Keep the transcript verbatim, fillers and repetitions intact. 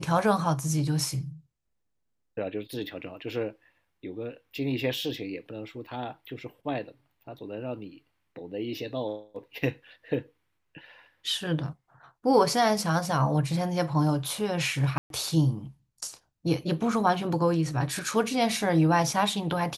调整好自己就行。对啊，就是自己调整好，就是有个经历一些事情，也不能说他就是坏的，他总得让你懂得一些道理。是的，不过我现在想想，我之前那些朋友确实还挺，也也不是说完全不够意思吧，除除了这件事以外，其他事情都还挺